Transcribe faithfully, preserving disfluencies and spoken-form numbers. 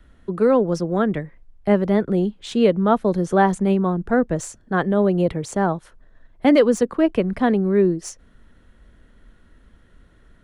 The girl was a wonder. Evidently, she had muffled his last name on purpose, not knowing it herself. And it was a quick and cunning ruse.